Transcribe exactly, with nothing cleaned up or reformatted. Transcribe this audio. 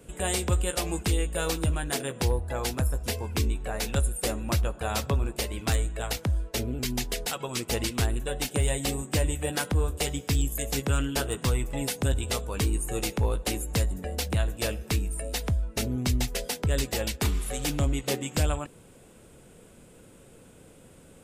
Kai boke romuke ka unyama na reboka umasaki pobini kai losu se motoka bongu kedi maika abongu kedi mai dodi ke ya you girl even ako kedi peace if you don't love a boy please dodi go police to report this judgment girl girl please mm, girl girl please you know me baby girl I want